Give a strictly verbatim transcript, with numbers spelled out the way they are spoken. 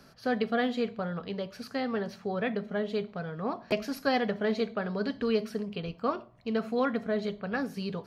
So differentiate பண்ணனும். இந்த x square minus four differentiate பண்ணனும். x square differentiate பண்ணும்போது two x ன்னு கிடைக்கும். இந்த four differentiate பண்ணா zero.